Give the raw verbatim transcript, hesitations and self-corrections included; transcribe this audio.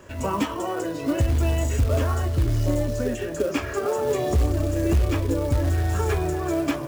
My heart is ripping, but I keep sipping, cause I don't wanna feel no